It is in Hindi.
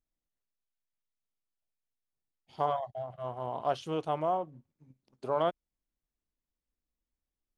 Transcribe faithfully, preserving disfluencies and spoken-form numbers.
हाँ हाँ हाँ हाँ, अश्वत्थामा द्रोणाचार्य।